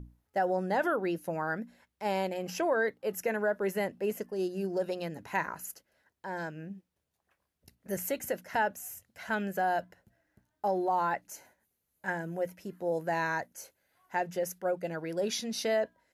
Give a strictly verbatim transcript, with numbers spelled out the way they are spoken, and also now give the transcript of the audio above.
that will never reform. And in short, it's going to represent basically you living in the past. Um, the Six of Cups comes up a lot um, with people that have just broken a relationship.